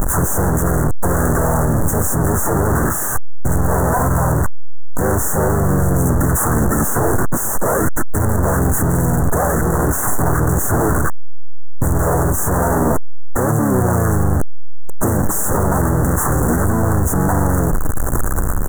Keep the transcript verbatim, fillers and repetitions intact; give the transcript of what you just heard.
for surgery and um, just some disorders. You know, um, there's so many different disorders. Like, anybody can be diagnosed with a disorder. You know, so everyone thinks something different. Everyone's mind